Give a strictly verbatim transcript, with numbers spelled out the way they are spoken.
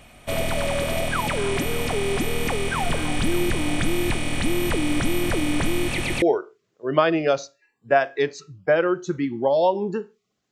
Reminding us that it's better to be wronged